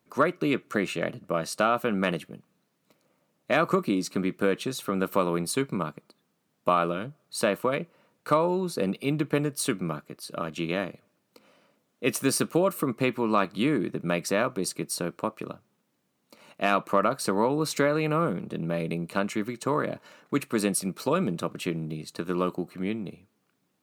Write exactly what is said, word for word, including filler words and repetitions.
greatly appreciated by staff and management. Our cookies can be purchased from the following supermarkets: Bi-Lo, Safeway, Coles and Independent Supermarkets, I G A. It's the support from people like you that makes our biscuits so popular. Our products are all Australian-owned and made in country Victoria, which presents employment opportunities to the local community.